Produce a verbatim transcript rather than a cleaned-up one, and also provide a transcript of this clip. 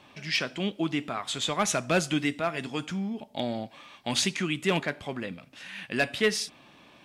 du chaton au départ. Ce sera sa base de départ et de retour en, en sécurité en cas de problème. La pièce